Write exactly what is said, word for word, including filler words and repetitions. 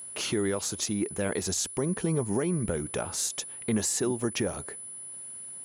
Curiosity, there is a sprinkling of rainbow dust in a silver jug.